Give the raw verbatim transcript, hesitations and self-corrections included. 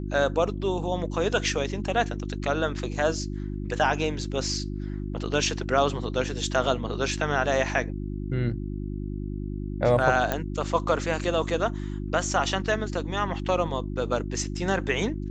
آه برضو هو مقيدك شويتين ثلاثة. انت بتتكلم في جهاز بتاع جيمز بس، ما تقدرش تبراوز، ما تقدرش تشتغل، ما تقدرش تعمل عليه اي حاجة. امم فانت فكر فيها كده وكده. بس عشان تعمل تجميع محترمة ب ستين أربعين